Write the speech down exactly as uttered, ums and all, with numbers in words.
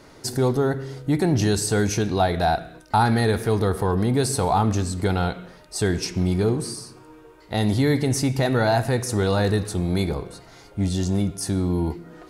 This filter, you can just search it like that. I made a filter for Migos, so I'm just gonna search Migos. And here you can see camera effects related to Migos. You just need to